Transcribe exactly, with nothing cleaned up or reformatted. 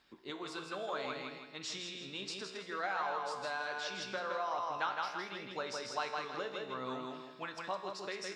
It was annoying, and she needs to figure out that she's better off not treating places like her living room when it's public space.